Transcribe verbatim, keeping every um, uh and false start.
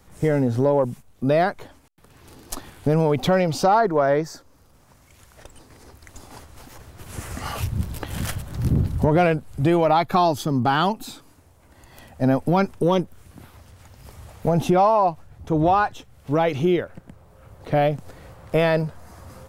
here in his lower neck. Then when we turn him sideways, we're going to do what I call some bounce. And I want, want, want y'all to watch right here, okay? And